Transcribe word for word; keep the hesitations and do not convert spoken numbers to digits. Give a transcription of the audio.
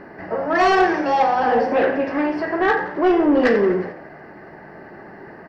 Windmill. Can you say it with your tiny circle mouth? Windmill.